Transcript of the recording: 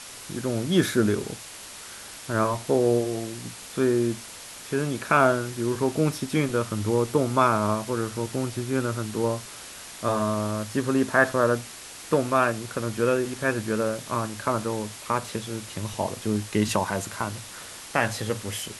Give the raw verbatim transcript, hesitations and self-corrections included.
一种意识流。然后最其实你看，比如说宫崎骏的很多动漫啊，或者说宫崎骏的很多呃吉卜力拍出来的动漫，你可能觉得一开始觉得啊，你看了之后，它其实挺好的，就是给小孩子看的，但其实不是，